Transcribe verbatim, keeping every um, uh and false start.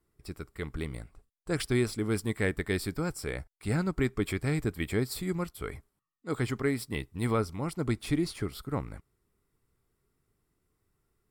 этот комплимент. Так что если возникает такая ситуация, Киану предпочитает отвечать с юморцой. Но хочу прояснить, невозможно быть чересчур скромным.